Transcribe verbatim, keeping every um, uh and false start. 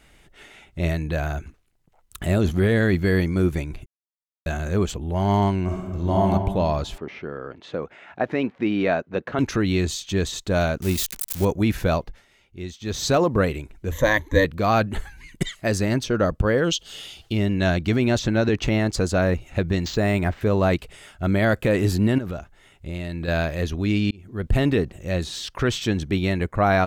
And uh, it was very, very moving. Uh, there was a long, long applause for sure. And so I think the uh, the country is just, uh, at least what we felt, is just celebrating the fact that God has answered our prayers in uh, giving us another chance. As I have been saying, I feel like America is Nineveh. And uh, as we repented, as Christians began to cry out